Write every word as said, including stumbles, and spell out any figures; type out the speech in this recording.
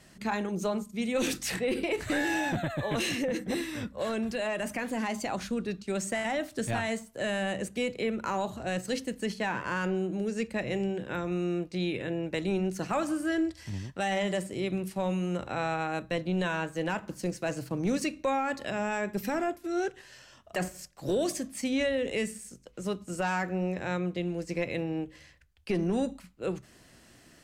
kein umsonst Videodreh. und und äh, das Ganze heißt ja auch Shoot It Yourself. Das ja. heißt, äh, es geht eben auch, äh, es richtet sich ja an MusikerInnen, ähm, die in Berlin zu Hause sind, mhm. weil das eben vom äh, Berliner Senat beziehungsweise vom Music Board äh, gefördert wird. Das große Ziel ist sozusagen, ähm, den MusikerInnen genug äh,